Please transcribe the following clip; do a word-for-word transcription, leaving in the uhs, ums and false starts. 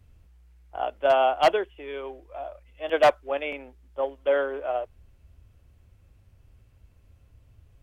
Uh, the other two uh, ended up winning the, their uh,